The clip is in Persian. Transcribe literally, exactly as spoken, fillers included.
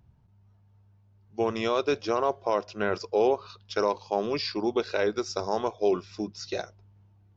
بنیاد جانا پارتنرز او چراغ خاموش شروع به خرید سهام هول فودز کرد.